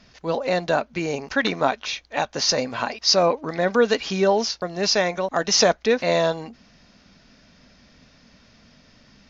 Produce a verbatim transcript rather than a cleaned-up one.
will end up being pretty much at the same height. So remember that heels from this angle are deceptive, and